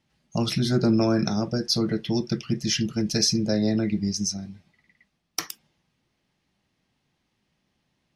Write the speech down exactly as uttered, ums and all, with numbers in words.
Auslöser der neuen Arbeit soll der Tod der britischen Prinzessin Diana gewesen sein.